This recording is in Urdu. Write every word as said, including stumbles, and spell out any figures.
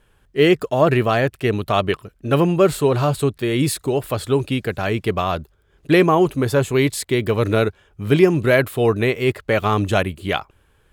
ایک اور روایت کے مطابق نومبر سولہ سو تٮٔیس کو فصلوں کی کٹائی کے بعد پلےماؤتھ میساچوٹیس کے گورنر ولیم بریڈ فورڈ نے ایک پیغام جاری کیا۔